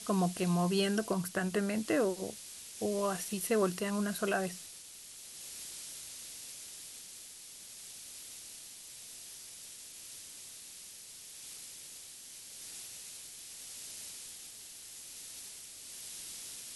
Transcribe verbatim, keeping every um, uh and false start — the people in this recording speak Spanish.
como que moviendo constantemente o, o así se voltean una sola vez?